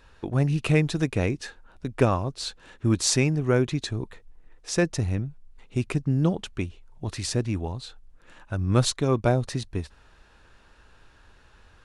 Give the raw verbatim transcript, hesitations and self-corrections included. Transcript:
But when he came to the gate, the guards, who had seen the road he took, said to him he could not be what he said he was, and must go about his business.